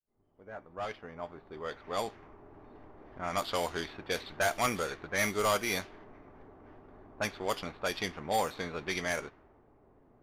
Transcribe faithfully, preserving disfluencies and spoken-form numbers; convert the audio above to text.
Without the rotary, and obviously works well. Uh, I'm not sure who suggested that one, but it's a damn good idea. Thanks for watching and stay tuned for more as soon as I dig him out of it.